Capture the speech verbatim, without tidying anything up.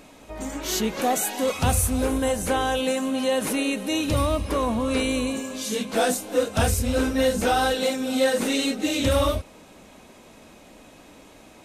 शिकस्त अस्ल में जालिम यजीदियों को हुई, शिकस्त अस्ल में जालिम यजीदियों